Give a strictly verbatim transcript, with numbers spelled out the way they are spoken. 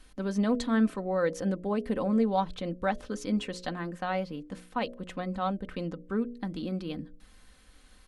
There was no time for words, and the boy could only watch in breathless interest and anxiety the fight which went on between the brute and the Indian.